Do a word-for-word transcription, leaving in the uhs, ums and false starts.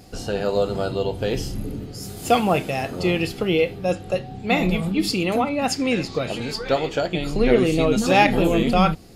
Say hello to my little face. Something like that, dude. It's pretty. That that man, you've you've seen it. Why are you asking me these questions? I'm just double checking. You clearly know exactly what I'm talking.